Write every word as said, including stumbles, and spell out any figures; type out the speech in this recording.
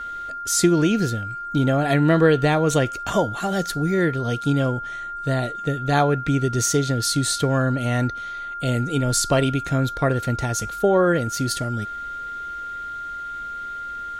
Sue leaves him, you know, and I remember that was like, oh, wow, that's weird. Like, you know, that, that, that would be the decision of Sue Storm, and, and, you know, Spidey becomes part of the Fantastic Four, and Sue Storm like,